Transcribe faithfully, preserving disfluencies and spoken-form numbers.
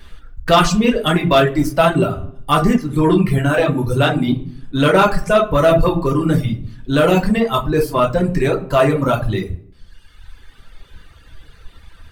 काश्मीर आणि बाल्टिस्तानला आधीच जोडून घेणाऱ्या मुघलांनी लडाखचा पराभव करूनही लडाखने आपले स्वातंत्र्य कायम राखले.